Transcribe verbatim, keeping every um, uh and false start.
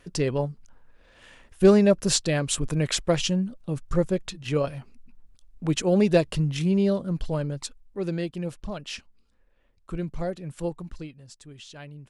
the table, filling up the stamps with an expression of perfect joy, which only that congenial employment or the making of punch could impart in full completeness to his shining